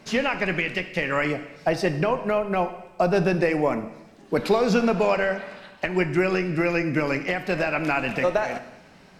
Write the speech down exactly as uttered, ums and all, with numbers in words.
You're not going to be a dictator, are you? I said, no, no, no, other than day one. We're closing the border, and we're drilling, drilling, drilling. After that, I'm not a dictator. So that,